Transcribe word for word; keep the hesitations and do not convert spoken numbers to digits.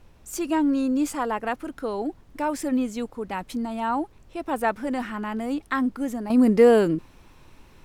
सिगांनि निसा लाग्राफोरखौ गावसोरनि जिउखौ दाफिन्नायाव हेफाजाब होनो हानानै आं गोजोन्नाय मोनदों।